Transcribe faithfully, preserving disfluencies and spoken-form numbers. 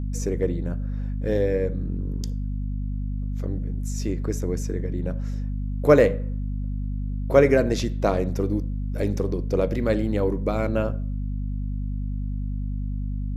essere carina. Eh, fammi, sì, questa può essere carina. Qual è? Quale grande città ha, introdu- ha introdotto la prima linea urbana